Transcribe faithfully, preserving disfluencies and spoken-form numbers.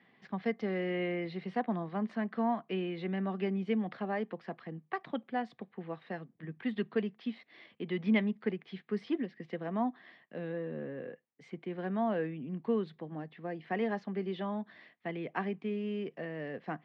Parce qu'en fait, heu, j'ai fait ça pendant vingt-cinq ans et j'ai même organisé mon travail pour que ça prenne pas trop de place pour pouvoir faire le plus de collectif et de dynamique collective possible. Parce que c'était vraiment, heu, c'était vraiment, heu, une une cause pour moi, tu vois? Il fallait rassembler les gens, fallait arrêter, heu, enfin